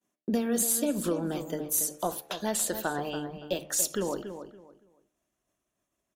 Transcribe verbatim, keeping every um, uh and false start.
There are several methods of classifying exploit.